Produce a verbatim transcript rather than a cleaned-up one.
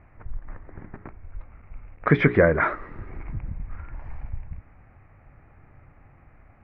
Küçük yayla.